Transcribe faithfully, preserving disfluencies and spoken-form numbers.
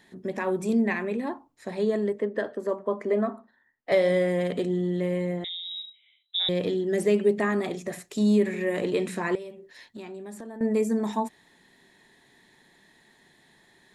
متعودين نعملها، فهي اللي تبدأ تظبط لنا آه، ال- المزاج بتاعنا، التفكير، الانفعالات. يعني مثلا لازم نحافظ